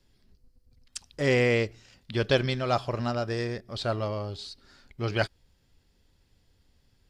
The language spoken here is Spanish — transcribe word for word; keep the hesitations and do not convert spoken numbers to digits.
Eh, yo termino la jornada de, o sea, los, los viajes